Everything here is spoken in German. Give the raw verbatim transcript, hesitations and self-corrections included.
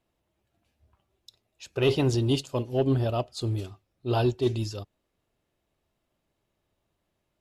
Sprechen Sie nicht von oben herab zu mir, lallte dieser.